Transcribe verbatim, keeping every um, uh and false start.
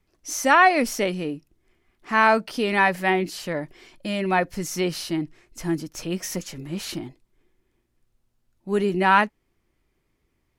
"Sire," said he, "how can I venture in my position to undertake such a mission? Would it not